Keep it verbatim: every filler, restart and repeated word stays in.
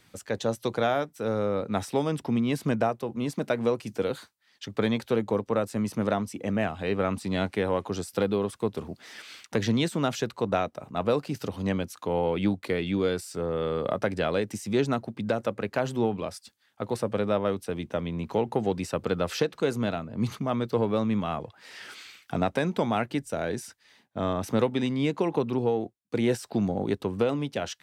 Častokrát na Slovensku my nie sme, dáto, nie sme tak veľký trh, však pre niektoré korporácie my sme v rámci E M E A, hej, v rámci nejakého akože stredoeurópskeho trhu. Takže nie sú na všetko dáta. Na veľkých trhoch Nemecko, U K, U S a tak ďalej, ty si vieš nakúpiť dáta pre každú oblasť. Ako sa predávajú C vitamíny, koľko vody sa predá, všetko je zmerané. My tu máme toho veľmi málo. A na tento market size uh, sme robili niekoľko druhov prieskumov. Je to veľmi ťažké.